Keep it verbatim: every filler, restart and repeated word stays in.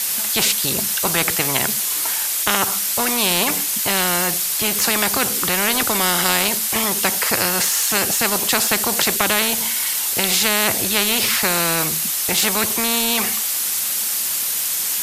těžký, objektivně. A oni, ti, co jim jako denodenně pomáhají, tak se, se občas jako připadají, že jejich životní